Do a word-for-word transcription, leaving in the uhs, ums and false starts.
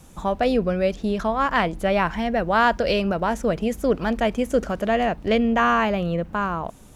เขาไปอยู่บนเวทีเขาก็อาจจะอยากให้แบบว่าตัวเองแบบว่าสวยที่สุดมั่นใจที่สุดเขาจะได้แบบเล่นได้อะไรอย่างนี้หรือเปล่า